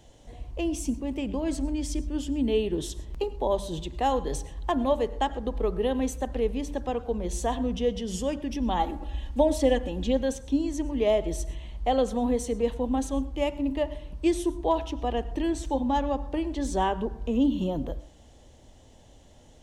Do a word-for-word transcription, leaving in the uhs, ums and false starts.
Em cinquenta e dois municípios mineiros. Em Poços de Caldas, a nova etapa do programa está prevista para começar no dia dezoito de maio. Vão ser atendidas quinze mulheres. Elas vão receber formação técnica e suporte para transformar o aprendizado em renda.